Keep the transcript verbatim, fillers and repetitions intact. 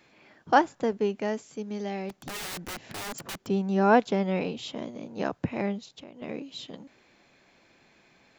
What's the biggest similarity or difference between your generation and your parents' generation?